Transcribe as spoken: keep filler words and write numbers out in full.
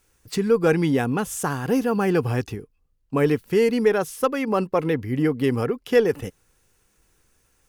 पछिल्लो गर्मी याममा साह्रै रमाइलो भएथ्यो। मैले फेरि मेरा सबै मनपर्ने भिडियो गेमहरू खेलेथेँ।